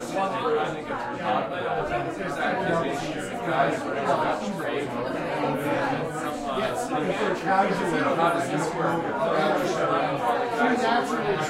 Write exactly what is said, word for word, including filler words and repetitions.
How does this work?